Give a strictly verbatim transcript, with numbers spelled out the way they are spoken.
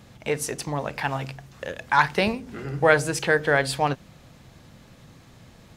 It's it's more like kind of like uh, acting, mm-hmm. whereas this character I just wanted